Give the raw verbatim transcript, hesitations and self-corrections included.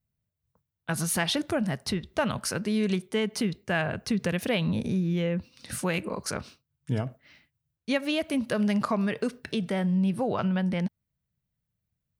Alltså särskilt på den här tutan också. Det är ju lite tuta, tuta-refräng i Fuego också. Ja. Jag vet inte om den kommer upp i den nivån, men den